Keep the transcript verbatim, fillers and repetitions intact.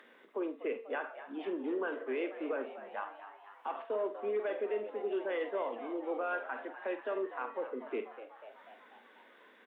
포인트 약 이십육만 표에 불과했습니다. 앞서 구일 발표된 출구조사에서 윤 후보가 사십팔 점 사 퍼센트,